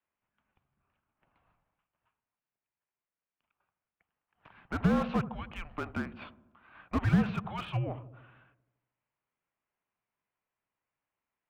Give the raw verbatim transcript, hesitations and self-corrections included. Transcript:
Men hvad er så et gudgivet mandat? Når vi læser Guds ord,